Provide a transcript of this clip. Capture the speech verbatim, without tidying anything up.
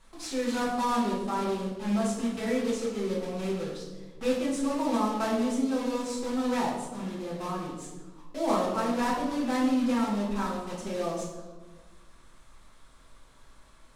Hamsters are fond of fighting and must be very disagreeable neighbors. They can swim along by using the little swimmerets under their bodies, or by rapidly bending down their powerful tails.